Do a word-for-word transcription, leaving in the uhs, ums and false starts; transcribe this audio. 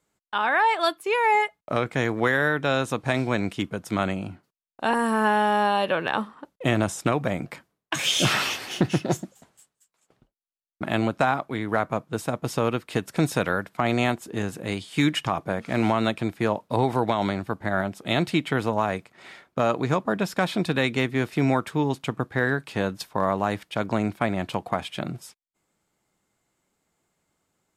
All right, let's hear it. Okay, where does a penguin keep its money? Uh, I don't know. In a snowbank. And with that, we wrap up this episode of Kids Considered. Finance is a huge topic and one that can feel overwhelming for parents and teachers alike. But we hope our discussion today gave you a few more tools to prepare your kids for our life-juggling financial questions.